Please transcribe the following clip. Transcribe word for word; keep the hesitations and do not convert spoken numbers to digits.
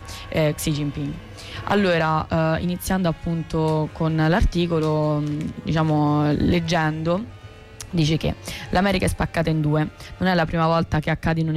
eh, Xi Jinping. Allora, eh, iniziando appunto con l'articolo, diciamo leggendo, dice che l'America è spaccata in due, non è la prima volta che accade in un